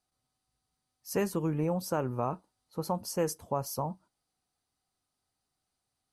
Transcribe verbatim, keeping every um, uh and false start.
seize rue Léon Salva, soixante-seize, trois cents,